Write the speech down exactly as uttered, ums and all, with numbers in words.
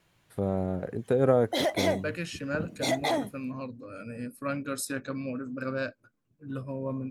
فانت ايه رايك في الكلام ده؟ الباك الشمال كان مقرف النهارده، يعني فران جارسيا كان مقرف بغباء، اللي هو من